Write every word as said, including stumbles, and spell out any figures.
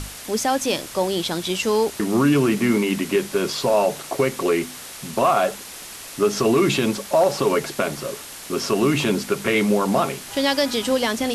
服削减供应商支出。We really do need to get this solved quickly, but the solution's also expensive. The solution's to pay more money. 专家更指出，两千零